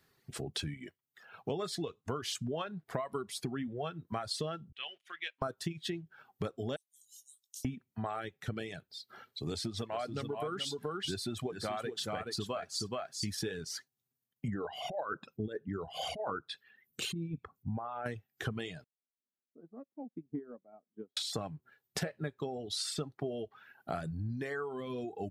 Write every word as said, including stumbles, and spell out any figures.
to you. Well, let's look. Verse one, Proverbs three one, my son, don't forget my teaching, but let keep my commands. So this is an this odd is number an verse. Odd number verse. This is what, this God, is what expects God expects of us. of us. He says, your heart, let your heart keep my command. So he's not talking here about just some technical, simple, uh, narrow